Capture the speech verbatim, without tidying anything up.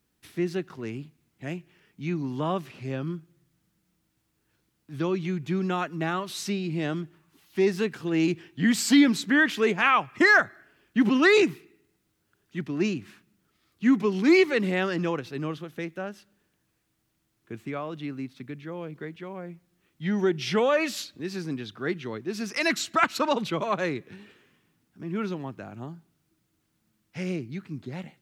physically, okay? You love him, though you do not now see him physically. You see him spiritually. How? Here. You believe. You believe. You believe in him. And notice, and notice what faith does? Good theology leads to good joy, great joy. You rejoice. This isn't just great joy. This is inexpressible joy. I mean, who doesn't want that, huh? Hey, you can get it.